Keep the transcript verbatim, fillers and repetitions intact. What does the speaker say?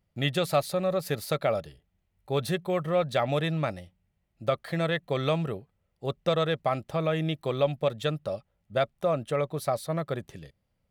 ନିଜ ଶାସନର ଶୀର୍ଷକାଳରେ, କୋଝିକୋଡ଼୍‌ର ଜାମୋରିନ୍‌ମାନେ ଦକ୍ଷିଣରେ କୋଲ୍ଲମରୁ ଉତ୍ତରରେ ପାନ୍ଥଲୟିନୀ କୋଲ୍ଲମ ପର୍ଯ୍ୟନ୍ତ ବ୍ୟାପ୍ତ ଅଞ୍ଚଳକୁ ଶାସନ କରିଥିଲେ ।